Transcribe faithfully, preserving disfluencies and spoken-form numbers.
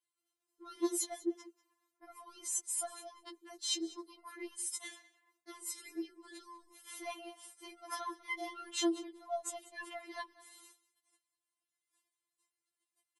My husband, her voice silent, but she increased. As for you little faith, they will come, and our children will take their young.